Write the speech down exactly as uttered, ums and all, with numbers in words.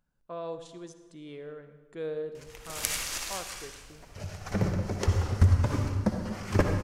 Oh, she was dear and good and kind. Our Christy.